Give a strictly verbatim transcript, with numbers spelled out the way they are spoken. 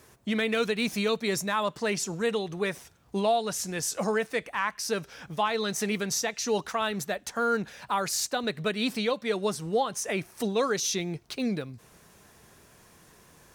You may know that Ethiopia is now a place riddled with lawlessness, horrific acts of violence, and even sexual crimes that turn our stomach. But Ethiopia was once a flourishing kingdom.